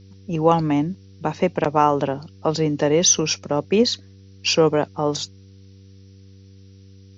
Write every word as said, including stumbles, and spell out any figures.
Igualment, va fer prevaldre els interessos propis sobre els